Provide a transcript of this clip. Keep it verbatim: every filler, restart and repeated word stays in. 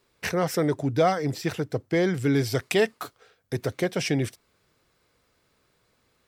נכנס לנקודה אם צריך לטפל ולזקק את הקטע שנפתח.